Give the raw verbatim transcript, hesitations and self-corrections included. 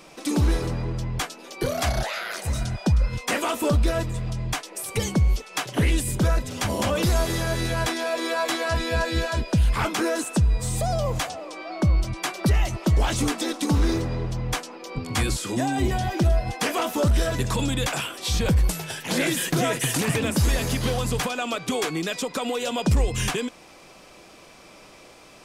Never forget. Respect. Oh yeah, yeah, yeah, yeah, yeah, yeah, yeah, yeah. I'm blessed. So, yeah. What you did to me? Guess who? Yeah, yeah, yeah. Never forget. They call me the uh, check. Respect. Yeah, nigga, na spare keep it once over my door. Ninachoka moya ma pro.